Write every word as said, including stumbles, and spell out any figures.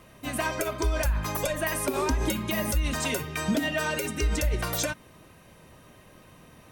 Quiser procurar, pois é só aqui que existe melhores D Js.